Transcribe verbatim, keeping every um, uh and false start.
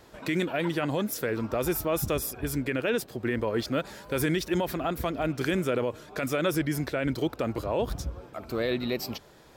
gingen eigentlich an Honsfeld. Und das ist was, das ist ein generelles Problem bei euch, ne? Dass ihr nicht immer von Anfang an drin seid. Aber kann es sein, dass ihr diesen kleinen Druck dann braucht? Aktuell die letzten